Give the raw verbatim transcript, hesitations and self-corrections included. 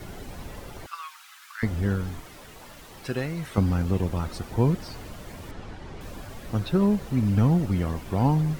Greg here. Today, from my little box of quotes, until we know we are wrong,